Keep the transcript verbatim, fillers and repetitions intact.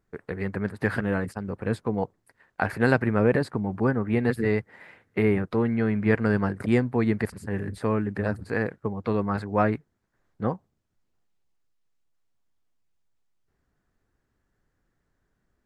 Evidentemente estoy generalizando, pero es como, al final la primavera es como, bueno, vienes de eh, otoño, invierno de mal tiempo y empieza a salir el sol, empieza a ser como todo más guay, ¿no?